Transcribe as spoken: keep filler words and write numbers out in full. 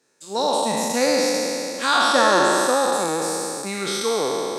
lost its taste. How shall its saltiness be restored?